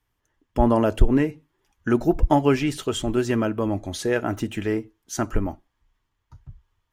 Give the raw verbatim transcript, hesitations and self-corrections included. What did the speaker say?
Pendant la tournée, le groupe enregistre son deuxième album en concert intitulé simplement '.